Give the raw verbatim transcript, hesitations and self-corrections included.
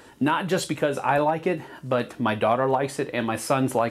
Not just because I like it, but my daughter likes it and my sons like